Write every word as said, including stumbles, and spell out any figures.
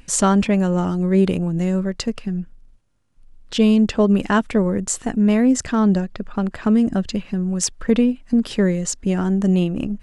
sauntering along reading when they overtook him. Jane told me afterwards that Mary's conduct upon coming up to him was pretty and curious beyond the naming.